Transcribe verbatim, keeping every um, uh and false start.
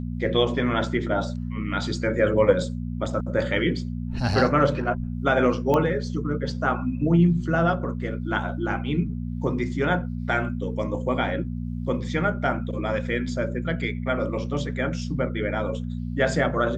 que todos tienen unas cifras, asistencias, goles bastante heavies. Ajá. Pero claro, es que la, la de los goles yo creo que está muy inflada porque la, Lamine condiciona tanto cuando juega él, condiciona tanto la defensa, etcétera, que claro, los dos se quedan súper liberados, ya sea por